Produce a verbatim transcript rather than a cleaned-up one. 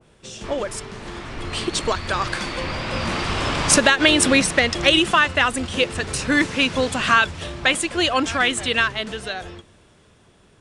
Oh, it's pitch black dark. So that means we spent eighty-five thousand kit for two people to have basically entrees, dinner and dessert.